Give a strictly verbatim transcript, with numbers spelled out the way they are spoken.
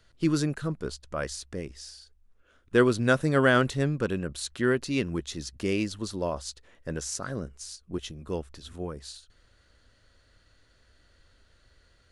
He was encompassed by space. There was nothing around him but an obscurity in which his gaze was lost, and a silence which engulfed his voice.